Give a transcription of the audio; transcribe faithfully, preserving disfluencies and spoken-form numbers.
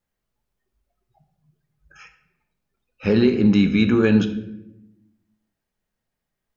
Helle Individuen